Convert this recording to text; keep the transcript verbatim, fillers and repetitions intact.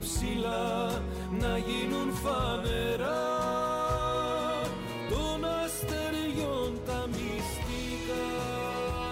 ψηλά να γίνουν φανερά των αστεριών τα μυστικά.